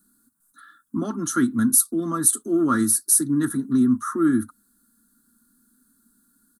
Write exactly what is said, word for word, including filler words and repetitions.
Modern treatments almost always significantly improve